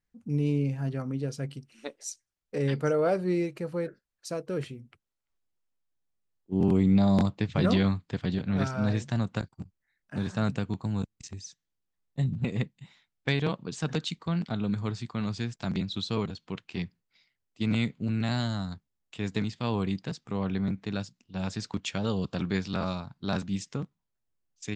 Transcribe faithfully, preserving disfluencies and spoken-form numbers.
ni Hayao Miyazaki. Eh, pero voy a decir que fue Satoshi, Uy, no, te ¿no? falló, te falló. No eres, no eres Ay, tan otaku. No eres tan ay, otaku como dices. Pero Satoshi Kon, a lo mejor sí conoces también sus obras, porque tiene una que es de mis favoritas, probablemente las, la has escuchado o tal vez la, la has visto. Se